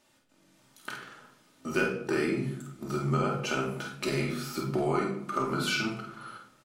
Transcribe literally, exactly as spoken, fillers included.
That day the merchant gave the boy permission